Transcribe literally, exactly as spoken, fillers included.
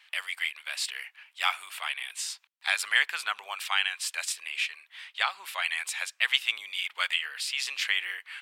Every great investor, Yahoo Finance. As America's number one finance destination, Yahoo Finance has everything you need, whether you're a seasoned trader